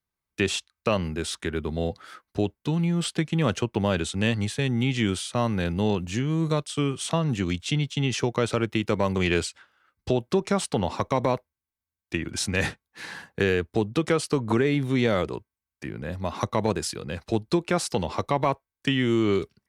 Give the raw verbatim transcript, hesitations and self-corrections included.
て知ったんですけれども、ポッドニュース的にはちょっと前ですね、にせんにじゅうさんねんのじゅうがつさんじゅういちにちに紹介されていた番組です。ポッドキャストの墓場っていうですね、えー、ポッドキャストグレイブヤードっていうね、まあ墓場ですよね。ポッドキャストの墓場っていう